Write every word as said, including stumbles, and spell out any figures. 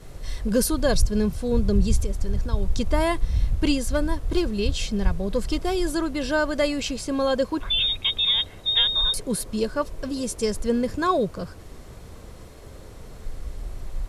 Государственным фондом естественных наук Китая призвано привлечь на работу в Китае из-за рубежа выдающихся молодых ученых успехов в естественных науках.